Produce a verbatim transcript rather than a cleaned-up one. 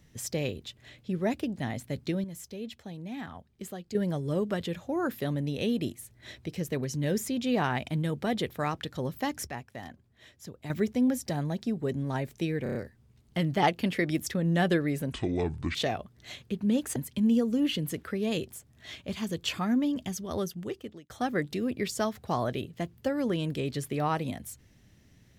the stage. He recognized that doing a stage play now is like doing a low-budget horror film in the eighties because there was no C G I and no budget for optical effects back then. So everything was done like you would in live theater. And that contributes to another reason to love the show. It makes sense in the illusions it creates. It has a charming as well as wickedly clever do-it-yourself quality that thoroughly engages the audience.